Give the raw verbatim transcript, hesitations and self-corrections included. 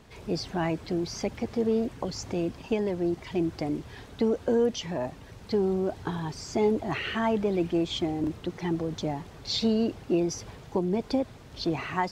is write to Secretary of State Hillary Clinton to urge her to uh, send a high delegation to Cambodia. She is committed. She has